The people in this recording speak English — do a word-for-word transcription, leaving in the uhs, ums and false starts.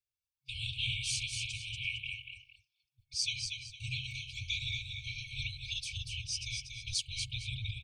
So, you know, I think that, uh, you know, cultural traits to describe divinity,